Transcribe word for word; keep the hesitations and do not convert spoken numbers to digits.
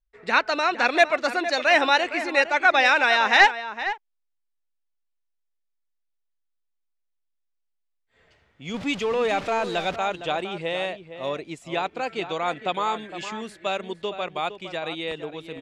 जहाँ तमाम धरने प्रदर्शन चल रहे हैं, हमारे किसी नेता का बयान आया है, यूपी जोड़ो यात्रा लगातार जारी है और इस यात्रा के दौरान तमाम इश्यूज पर, मुद्दों पर बात की जा रही है, लोगों से